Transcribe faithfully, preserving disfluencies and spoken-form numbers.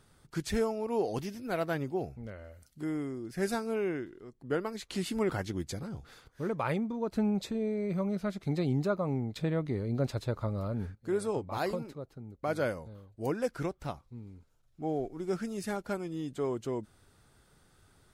그 체형으로 어디든 날아다니고 네. 그 세상을 멸망시킬 힘을 가지고 있잖아요. 원래 마인부 같은 체형이 사실 굉장히 인자강 체력이에요. 인간 자체가 강한. 그래서 네, 마인 같은 느낌. 맞아요. 네. 원래 그렇다. 음. 뭐 우리가 흔히 생각하는 이 저 저